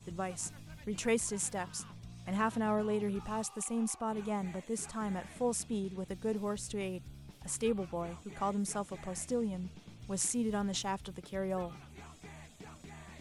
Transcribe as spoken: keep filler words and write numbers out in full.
advice, retraced his steps, and half an hour later he passed the same spot again, but this time at full speed with a good horse to aid. A stable boy, who called himself a postilion, was seated on the shaft of the carriole.